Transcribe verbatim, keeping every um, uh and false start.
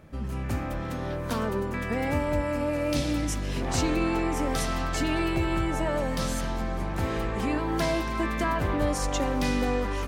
I will praise Jesus, Jesus. You make the darkness tremble.